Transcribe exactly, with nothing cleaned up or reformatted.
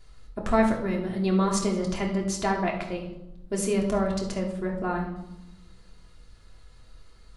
A private room and your master's attendants directly, was the authoritative reply.